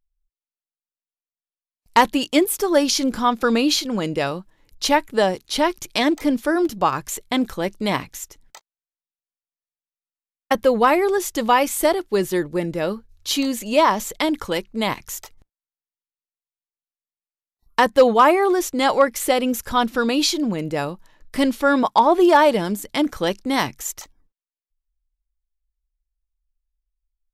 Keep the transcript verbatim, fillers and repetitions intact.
At the Installation Confirmation window, check the Checked and Confirmed box and click Next. At the Wireless Device Setup Wizard window, choose Yes and click Next. At the Wireless Network Settings Confirmation window, confirm all the items and click Next.